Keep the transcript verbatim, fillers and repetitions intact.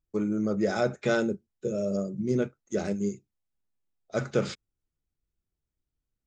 والمبيعات كانت مين يعني أكتر